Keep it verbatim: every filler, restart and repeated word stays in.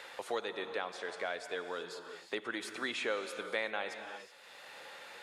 Before they did Downstairs Guys, there was, they produced three shows, the Van Nuys